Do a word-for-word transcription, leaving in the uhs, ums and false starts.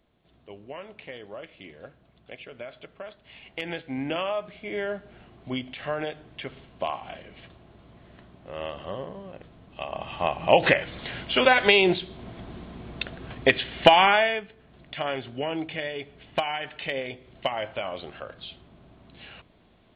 the one K right here, make sure that's depressed. In this knob here, we turn it to five. Uh-huh. Uh-huh. Okay. So that means it's five times one K, five K, five thousand hertz.